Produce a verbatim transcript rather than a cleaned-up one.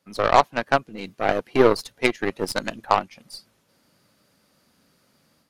are often accompanied by appeals to patriotism and conscience.